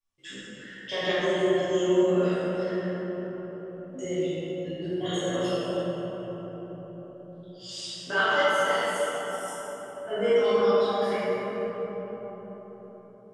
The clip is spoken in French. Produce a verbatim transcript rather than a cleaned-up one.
tout. J'ai regardé des vidéos euh, des, de, de personnes en fait. Bah, en fait, ça, ça dépend comment tu le fais.